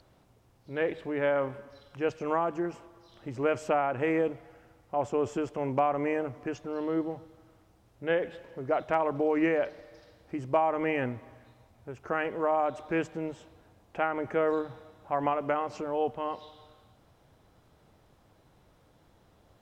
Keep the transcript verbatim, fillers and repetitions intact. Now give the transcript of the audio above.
Next, we have Justin Rogers. He's left side head, also assists on the bottom end, piston removal. Next, we've got Tyler Boyette. He's bottom end. There's crank, rods, pistons, timing cover, harmonic balancer, and oil pump.